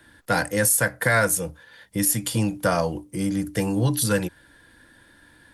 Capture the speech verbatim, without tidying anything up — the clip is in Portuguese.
Tá, essa casa, esse quintal, ele tem outros animais?